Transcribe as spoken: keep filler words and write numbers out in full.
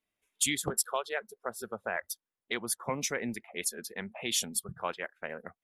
Due to its cardiac depressive effect, it was contraindicated in patients with cardiac failure.